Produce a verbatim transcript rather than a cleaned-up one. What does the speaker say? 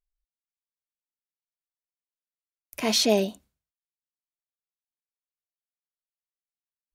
Cache.